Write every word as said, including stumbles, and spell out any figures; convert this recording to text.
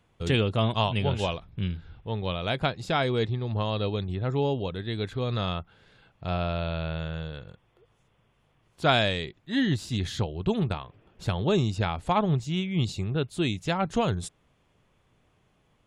这个刚啊、哦那个、问过了，嗯，问过了。来看下一位听众朋友的问题，他说我的这个车呢，呃，在日系手动挡，想问一下发动机运行的最佳转速。